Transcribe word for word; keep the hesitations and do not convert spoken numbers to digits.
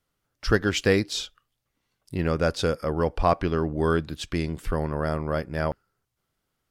trigger states. You know, that's a, a real popular word that's being thrown around right now.